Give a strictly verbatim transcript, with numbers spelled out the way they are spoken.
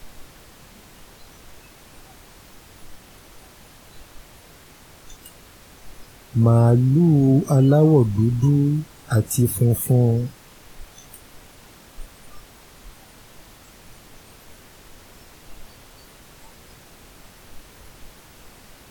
Màálù aláwọ̀ dúdú àti funfun.